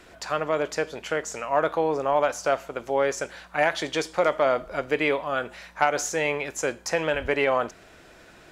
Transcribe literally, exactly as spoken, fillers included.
A ton of other tips and tricks and articles and all that stuff for the voice. And I actually just put up a, a video on how to sing. It's a ten minute video on